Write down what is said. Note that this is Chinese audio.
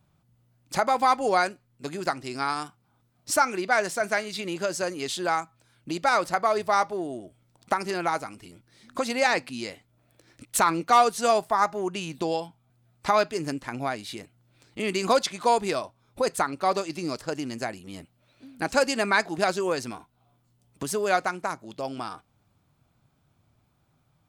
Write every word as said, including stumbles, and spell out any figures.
财报发布完就又涨停啊。上个礼拜的三三一七尼克森也是啊，礼拜五财报一发布，当天就拉涨停。可是你要记耶，涨高之后发布利多，它会变成昙花一现，因为任何一支股票会涨高都一定有特定人在里面。那特定人买股票是为了什么？不是为了当大股东嘛？